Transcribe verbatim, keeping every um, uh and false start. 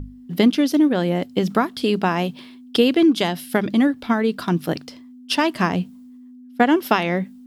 Adventures in Aurelia is brought to you by Gabe and Jeff from Inter-Party Conflict, Chai Kai, Fred on Fire,